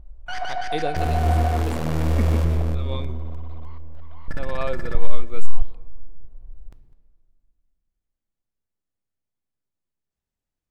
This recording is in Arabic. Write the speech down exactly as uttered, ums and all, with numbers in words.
ايه ده انت لا مؤاخذة لا مؤاخذة لا مؤاخذة اسأل.